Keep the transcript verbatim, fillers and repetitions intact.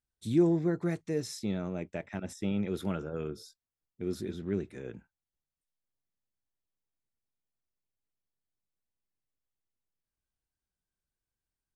You'll regret this, you know, like that kind of scene. It was one of those. It was it was really good.